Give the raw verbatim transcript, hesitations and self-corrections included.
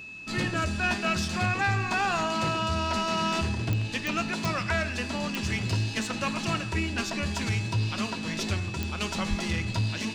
If you're looking for an early morning treat, get some double jointed peanuts, good to eat. I don't waste them, I know tummy ache.